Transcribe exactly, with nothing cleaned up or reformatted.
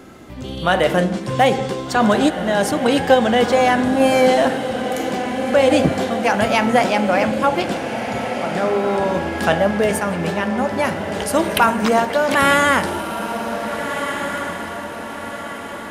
Mà để phần đây cho một ít xúc một ít cơm ở đây cho em bê đi, không kẹo nữa em dậy em đó em khóc ấy. Còn đâu phần em bê xong thì mình ăn nốt nhá. Xúc bằng thìa cơ mà.